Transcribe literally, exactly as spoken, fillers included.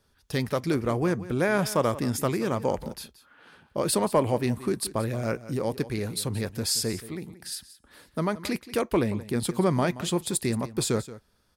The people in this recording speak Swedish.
tänkt att lura webbläsare att installera vapnet? Ja, i sådana fall har vi en skyddsbarriär i A T P som heter Safe Links. När man klickar på länken så kommer Microsofts system att besöka